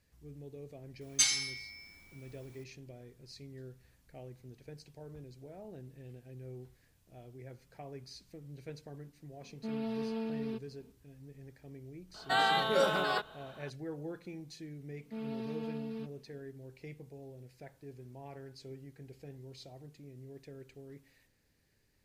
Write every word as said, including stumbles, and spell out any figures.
With Moldova, I'm joined in, this, in my delegation by a senior colleague from the Defense Department as well, and, and I know uh, we have colleagues from the Defense Department from Washington visit, planning to visit in the, in the coming weeks. So, uh, as we're working to make the Moldovan military more capable and effective and modern so you can defend your sovereignty and your territory,